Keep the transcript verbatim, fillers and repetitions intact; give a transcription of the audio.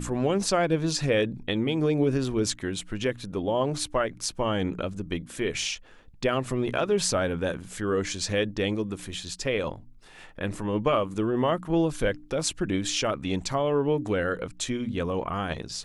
From one side of his head, and mingling with his whiskers, projected the long spiked spine of the big fish. Down from the other side of that ferocious head dangled the fish's tail. And from above, the remarkable effect thus produced shot the intolerable glare of two yellow eyes.